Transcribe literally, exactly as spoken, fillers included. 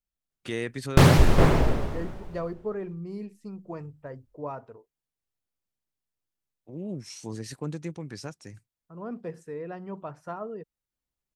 ¿Qué episodio? Ya, voy ya voy por el mil cincuenta y cuatro. Uf, pues ¿ese cuánto tiempo empezaste? Ah, no, empecé el año pasado y